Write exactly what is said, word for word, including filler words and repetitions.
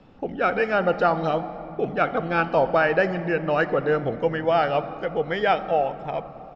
ผมอยากได้งานประจำครับผมอยากทำงานต่อไปได้เงินเดือนน้อยกว่าเดิมผมก็ไม่ว่าครับแต่ผมไม่อยากออกครับ